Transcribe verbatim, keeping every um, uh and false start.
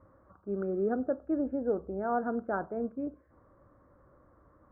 कि मेरी हम सबकी विशेज़ होती हैं और हम चाहते हैं कि